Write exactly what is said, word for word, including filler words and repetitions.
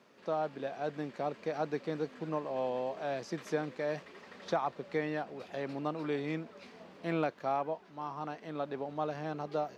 bini'aadanka halka hadda Kenya dadka ku nool oo citizenka ah shacabka Kenya waxay mudan u leeyihiin in la kaabo ma ahana in la dhibo uma lahayn hadda